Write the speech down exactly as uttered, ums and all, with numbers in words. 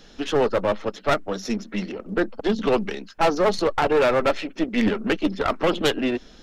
which was about forty-five point six billion. But this government has also added another fifty billion, making it approximately